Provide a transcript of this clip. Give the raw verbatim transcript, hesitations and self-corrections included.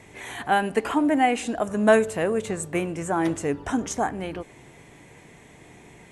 Um, the combination of the motor, which has been designed to punch that needle,